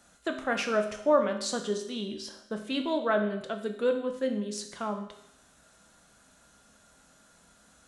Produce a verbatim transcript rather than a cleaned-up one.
The pressure of torments such as these, the feeble remnant of the good within me succumbed.